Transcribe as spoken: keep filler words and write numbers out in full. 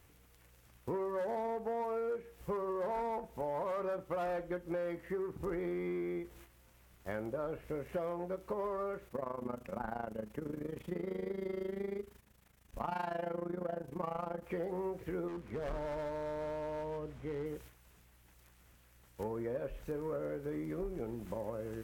Hurrah, boys, hurrah for the flag that makes you free. And thus we sung the chorus from Atlanta to the sea, while we went marching through Georgia. Oh yes, they were the Union boys,